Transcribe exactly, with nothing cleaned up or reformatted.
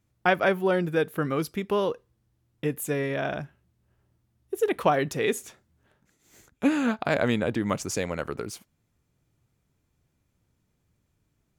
I've I've learned that for most people, it's a uh, it's an acquired taste. I, I mean, I do much the same whenever there's